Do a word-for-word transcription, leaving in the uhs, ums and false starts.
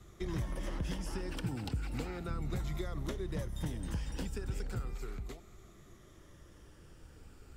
He said, cool. Man, I'm glad you got rid of that fool. He said it's a concert.